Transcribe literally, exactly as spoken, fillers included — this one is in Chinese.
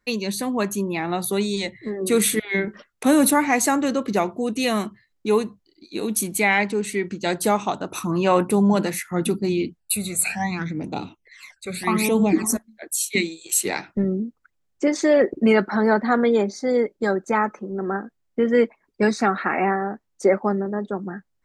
已经生活几年了，所以就嗯是朋友圈儿还相对都比较固定，有有几家就是比较交好的朋友，周末的时候就可以聚聚餐呀什么的，就是生活还哦，算比较惬意一些。嗯，就是你的朋友他们也是有家庭的吗？就是有小孩啊，结婚的那种吗？